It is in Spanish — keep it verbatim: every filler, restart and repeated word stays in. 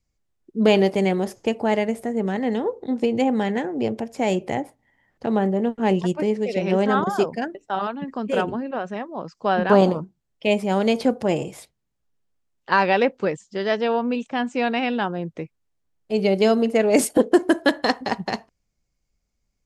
Bueno, tenemos que cuadrar esta semana, ¿no? Un fin de semana bien parchaditas, tomándonos Ah, alguito pues y si quieres escuchando el buena sábado. música. El sábado nos encontramos Sí. y lo hacemos, cuadramos. Bueno, que sea un hecho, pues. Hágale pues, yo ya llevo mil canciones en la mente. Y yo llevo mi cerveza.